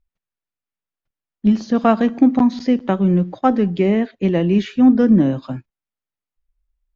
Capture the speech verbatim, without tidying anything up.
Il sera récompensé par une croix de guerre et la Légion d'honneur.